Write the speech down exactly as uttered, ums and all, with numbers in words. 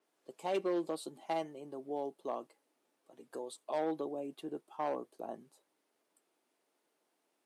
The cable doesn't hang in the wall plug, but it goes all the way to the power plant.